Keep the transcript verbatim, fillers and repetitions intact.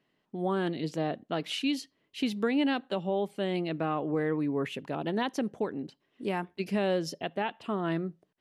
One is that like she's she's bringing up the whole thing about where we worship God. And that's important. Yeah. Because at that time,